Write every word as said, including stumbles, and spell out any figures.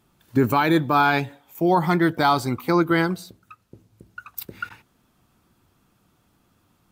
divided by four hundred thousand kilograms.